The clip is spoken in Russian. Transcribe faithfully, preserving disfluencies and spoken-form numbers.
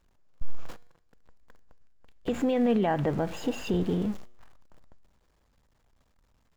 Измены Лядова, все серии.